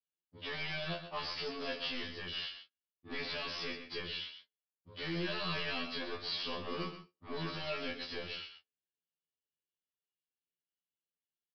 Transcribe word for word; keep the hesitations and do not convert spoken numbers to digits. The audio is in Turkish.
Dünya aslında kirdir, necasettir. Dünya hayatının sonu murdarlıktır.